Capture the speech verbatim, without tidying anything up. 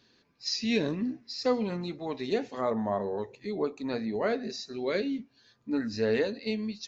Syin, ssawlen i Buḍyaf ɣer Merruk, iwakken ad yuɣal d aselway n Lezzayer imi ttuɣ